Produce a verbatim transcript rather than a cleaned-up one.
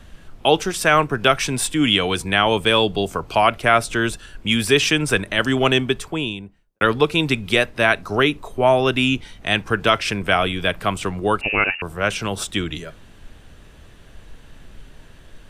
Ultrasound Production Studio is now available for podcasters, musicians, and everyone in between that are looking to get that great quality and production value that comes from working with a professional studio.